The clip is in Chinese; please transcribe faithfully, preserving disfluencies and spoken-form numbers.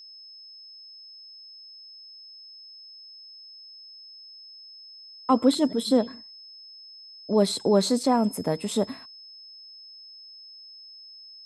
哦，不是不是，我是我是这样子的，就是